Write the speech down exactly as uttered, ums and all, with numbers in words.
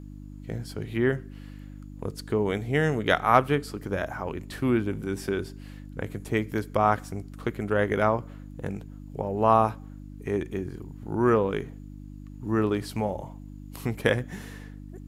Okay, so here, let's go in here and we got objects. Look at that, how intuitive this is. And I can take this box and click and drag it out, and voila, it is really, really small. Okay.